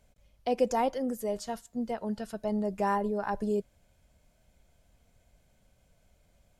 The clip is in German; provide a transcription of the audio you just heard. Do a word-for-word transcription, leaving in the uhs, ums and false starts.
Er gedeiht in Gesellschaften der Unterverbände Gallio-Abieto